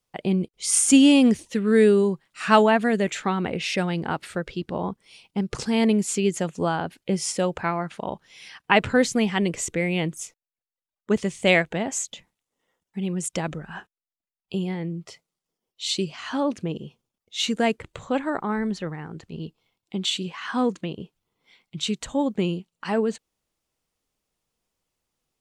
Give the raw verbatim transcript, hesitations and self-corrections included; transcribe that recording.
in seeing through however the trauma is showing up for people and planting seeds of love is so powerful. I personally had an experience with a therapist. Her name was Deborah, and she held me. She like put her arms around me and she held me and she told me I was